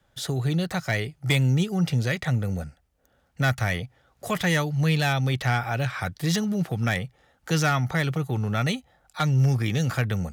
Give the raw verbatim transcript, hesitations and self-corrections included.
सौहैनो थाखाय बेंकनि उनथिंजाय थांदोंमोन, नाथाय खथायाव मैला-मैथा आरो हाद्रिजों बुंफबनाय गोजाम फाइलफोरखौ नुनानै आं मुगैनो ओंखारदोंमोन।